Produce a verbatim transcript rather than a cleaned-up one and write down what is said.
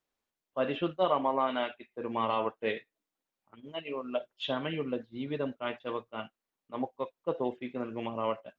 പരിശുദ്ധ റമളാനാക്കി തെരുമാറാവട്ടെ. അങ്ങനെയുള്ള ക്ഷമയുള്ള ജീവിതം കാഴ്ചവെക്കാൻ നമുക്കൊക്കെ തൗഫീക്ക് നൽകുമാറാവട്ടെ.